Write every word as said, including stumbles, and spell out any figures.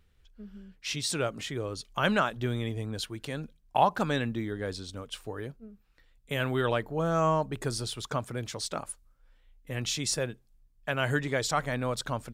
Mm-hmm. She stood up and she goes, I'm not doing anything this weekend. I'll come in and do your guys' notes for you. Mm. And we were like, well, because this was confidential stuff. And she said, and I heard you guys talking, I know it's confidential.